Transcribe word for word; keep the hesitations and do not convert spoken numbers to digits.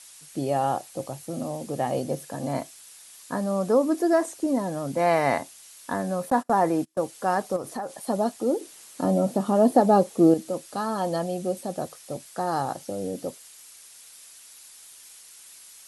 ピアとかそのぐらいですかね。あの、動物が好きなので、あの、サファリとか、あと、さ砂漠あの、サハラ砂漠とか、ナミブ砂漠とか、そういうと